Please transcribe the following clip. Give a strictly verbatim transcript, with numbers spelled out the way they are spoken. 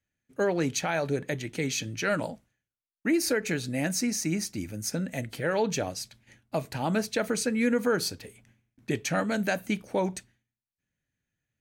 Early Childhood Education Journal, researchers Nancy C. Stevenson and Carol Just of Thomas Jefferson University determined that the, quote,